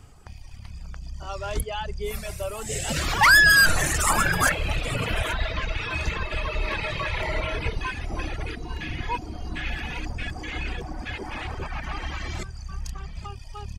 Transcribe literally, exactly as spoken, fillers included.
हाँ भाई यार गेम में दरो दे